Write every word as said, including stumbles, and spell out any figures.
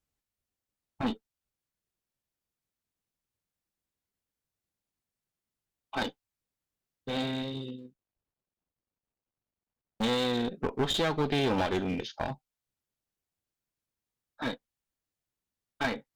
はい。はい。えー、えー、ロロシア語で読まれるんですか？はい。はい。